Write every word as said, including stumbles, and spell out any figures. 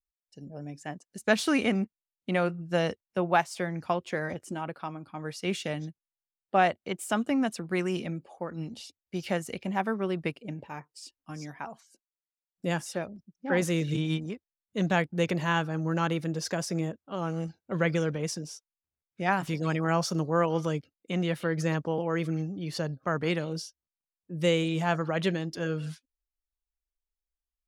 didn't really make sense, especially in, you know, the, the Western culture. It's not a common conversation, but it's something that's really important because it can have a really big impact on your health. Yeah. So yeah. Crazy the impact they can have. And we're not even discussing it on a regular basis. Yeah. If you go anywhere else in the world, like India, for example, or even you said Barbados, they have a regiment of